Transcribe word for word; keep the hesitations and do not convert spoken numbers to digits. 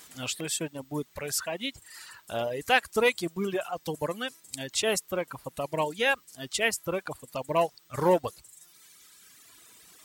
что сегодня будет происходить. Итак, треки были отобраны. Часть треков отобрал я, а часть треков отобрал робот.